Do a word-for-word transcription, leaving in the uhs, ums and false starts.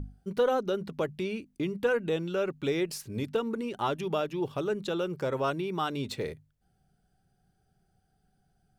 અંતરાદંતપટ્ટી, ઇન્ટરડેન્લર plates નિતંબની આજુબાજુ હલનચલન કરવાની માની છે.